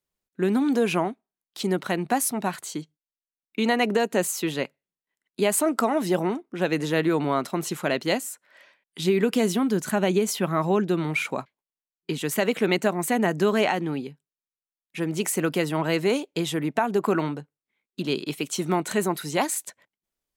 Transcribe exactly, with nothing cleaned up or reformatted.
le nombre de gens qui ne prennent pas son parti. Une anecdote à ce sujet. Il y a cinq ans environ, j'avais déjà lu au moins trente-six fois la pièce, j'ai eu l'occasion de travailler sur un rôle de mon choix. Et je savais que le metteur en scène adorait Anouilh. Je me dis que c'est l'occasion rêvée et je lui parle de Colombe. Il est effectivement très enthousiaste,